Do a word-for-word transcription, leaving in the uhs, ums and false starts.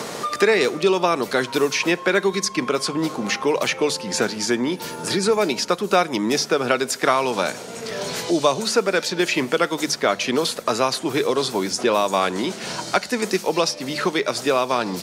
které je udělováno každoročně pedagogickým pracovníkům škol a školských zařízení zřizovaných statutárním městem Hradec Králové. V úvahu se bere především pedagogická činnost a zásluhy o rozvoj vzdělávání, aktivity v oblasti výchovy a vzdělávání